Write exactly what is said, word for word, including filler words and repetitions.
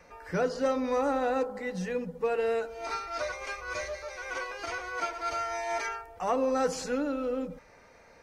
kazanmak için para Allah'sın